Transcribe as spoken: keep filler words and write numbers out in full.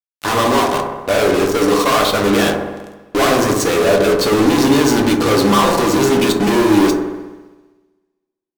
Amamata. There it is. There's the chash again. Why does it say that? So the reason is, is because Malchus isn't just merely